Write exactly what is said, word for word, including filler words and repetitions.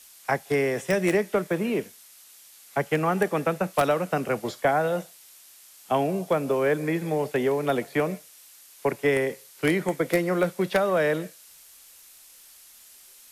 a que sea directo al pedir, a que no ande con tantas palabras tan rebuscadas, aun cuando él mismo se lleva una lección, porque su hijo pequeño lo ha escuchado a él